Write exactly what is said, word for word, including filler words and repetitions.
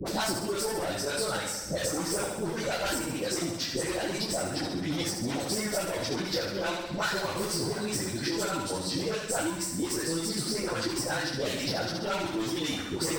As culturas populares tradicionais, essa comissão, por meio da parceria seguinte, Secretaria de Estado de Cultura e Turismo e o Conselho Estadual de Política Cultural, marcam avanços no reconhecimento de funcionamentos pontos de venda, saberes e expressões que sustentam a diversidade e a identidade cultural do povo mineiro.